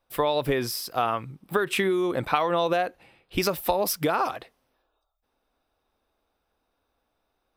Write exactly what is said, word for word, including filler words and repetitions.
for all of his um, virtue and power and all that, he's a false god.